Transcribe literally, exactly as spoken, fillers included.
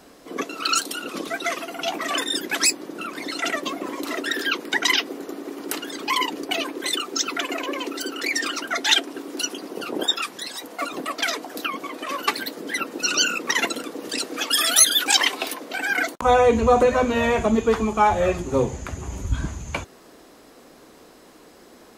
Okay, nagbabalik kami. Kami po yung kumakain. Go.